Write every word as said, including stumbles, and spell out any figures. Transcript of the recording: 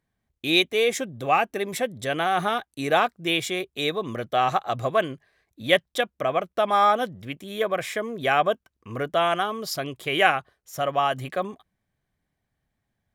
एतेषु द्वात्रिंशत् जनाः इराक्देशे एव मृताः अभवन्, यच्च प्रवर्तमानद्वितीयवर्षं यावत् मृतानां संख्यया सर्वाधिकम्।